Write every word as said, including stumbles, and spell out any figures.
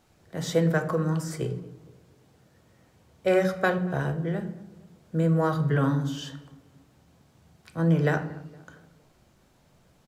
La chaîne va commencer. Air palpable, mémoire blanche. On est là.